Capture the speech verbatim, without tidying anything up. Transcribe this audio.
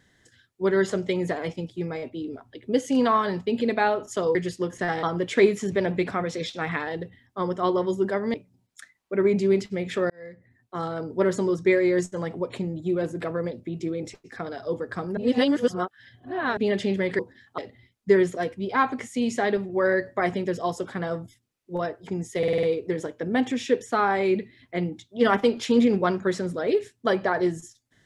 What are some things that I think you might be like missing on and thinking about? So it just looks at um, the trades has been a big conversation I had um, with all levels of government. What are we doing to make sure, um, what are some of those barriers, and like what can you as a government be doing to kind of overcome them? Yeah, being a change maker. Uh, there's like the advocacy side of work, but I think there's also kind of what you can say, there's like the mentorship side. And, you know, I think changing one person's life, like that is